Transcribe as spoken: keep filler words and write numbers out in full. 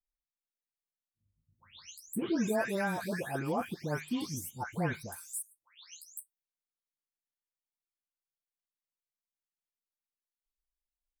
Mijin Daɗa ya haɗu da Alwatu Tashi'i a kansa.